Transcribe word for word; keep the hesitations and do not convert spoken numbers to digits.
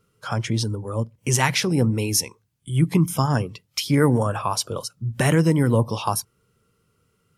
countries in the world is actually amazing. You can find tier one hospitals better than your local hospital.